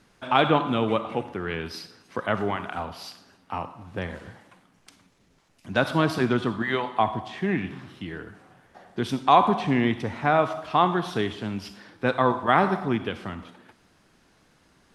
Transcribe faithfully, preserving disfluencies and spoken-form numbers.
I don't know what hope there is for everyone else out there. And that's why I say there's a real opportunity here. There's an opportunity to have conversations that are radically different